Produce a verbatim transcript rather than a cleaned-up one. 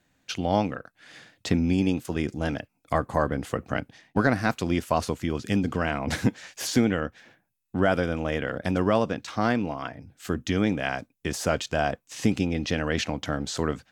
longer to meaningfully limit our carbon footprint. We're going to have to leave fossil fuels in the ground sooner rather than later. And the relevant timeline for doing that is such that thinking in generational terms sort of